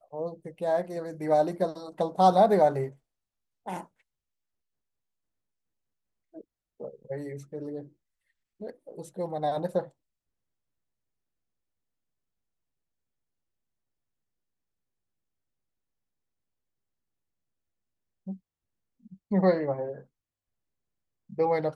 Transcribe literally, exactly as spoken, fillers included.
वो तो क्या है कि अभी दिवाली कल कल था ना दिवाली। तो वही उसके लिए उसको मनाने से। वही भाई, दो महीना